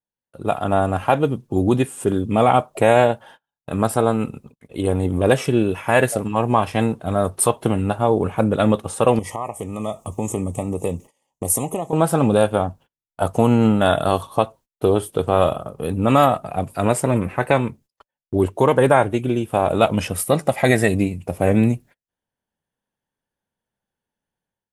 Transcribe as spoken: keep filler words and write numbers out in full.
لا، انا انا حابب وجودي في الملعب ك مثلا، يعني بلاش الحارس المرمى عشان انا اتصبت منها ولحد الان متاثره ومش هعرف ان انا اكون في المكان ده تاني. بس ممكن اكون مثلا مدافع، اكون آه، خط وسط، فان انا ابقى مثلا حكم والكرة بعيدة عن رجلي، فلا مش هستلطف حاجة زي دي، انت فاهمني.